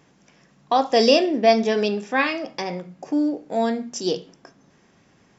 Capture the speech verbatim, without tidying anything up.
Arthur Lim Benjamin Frank and Khoo Oon Teik